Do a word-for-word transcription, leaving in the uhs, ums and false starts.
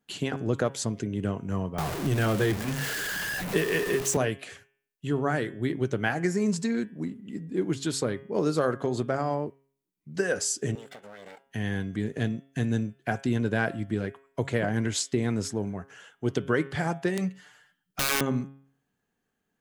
can't look up something you don't know about. You know, they, it, it's like, you're right. We, with the magazines, dude, we, it was just like, well, this article's about this, and you can read it and be, and, and then at the end of that, you'd be like, okay, I understand this a little more. With the brake pad thing, um,